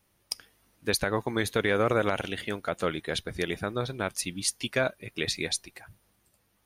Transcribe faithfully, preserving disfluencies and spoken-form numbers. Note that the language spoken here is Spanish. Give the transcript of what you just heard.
Destacó como historiador de la religión católica, especializándose en archivística eclesiástica.